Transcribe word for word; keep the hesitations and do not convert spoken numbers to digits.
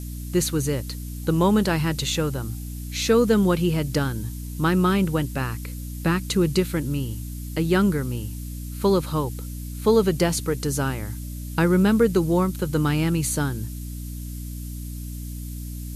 This was it. The moment I had to show them. Show them what he had done. My mind went back. Back to a different me. A younger me. Full of hope. Full of a desperate desire. I remembered the warmth of the Miami sun.